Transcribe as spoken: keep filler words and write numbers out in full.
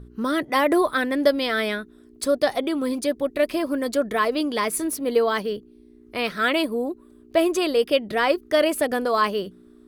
मां ॾाढो आनंद में आहियां छो त अॼु मुंहिंजे पुट खे हुन जो ड्राइविंग लाइसेंस मिलियो आहे ऐं हाणे हू पंहिंजे लेखे ड्राइव करे सघंदो आहे।